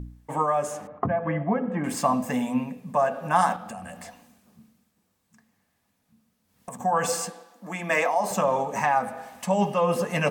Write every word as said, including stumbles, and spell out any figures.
over us that we would do something but not done it. Of course, we may also have told those in